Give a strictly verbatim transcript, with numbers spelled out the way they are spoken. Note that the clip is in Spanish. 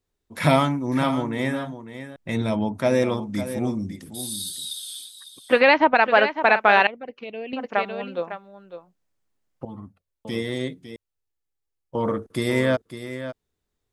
Colocaban una moneda en la boca de los difuntos. Creo que era esa para, para, para pagar al barquero del inframundo. ¿Por qué? ¿Por qué